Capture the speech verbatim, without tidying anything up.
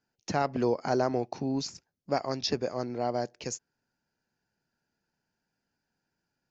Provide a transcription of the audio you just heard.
طبل و علم و کوس و آنچه به آن رود که